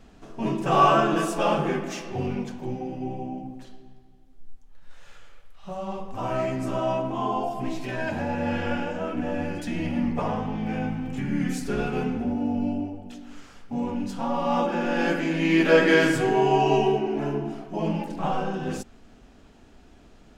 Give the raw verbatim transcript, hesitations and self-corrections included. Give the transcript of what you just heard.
Und alles war hübsch und gut. Hab einsam auch mich geärmelt im bangen, düsteren Mut und habe wieder gesungen und alles